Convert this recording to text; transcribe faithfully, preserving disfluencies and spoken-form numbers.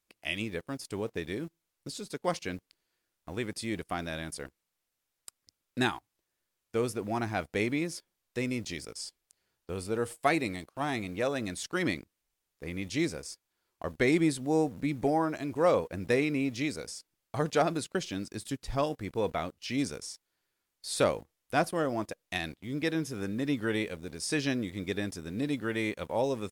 any difference to what they do? It's just a question. I'll leave it to you to find that answer. Now, those that want to have babies, they need Jesus. Those that are fighting and crying and yelling and screaming, they need Jesus. Our babies will be born and grow, and they need Jesus. Our job as Christians is to tell people about Jesus. So that's where I want to end. You can get into the nitty-gritty of the decision. You can get into the nitty-gritty of all of the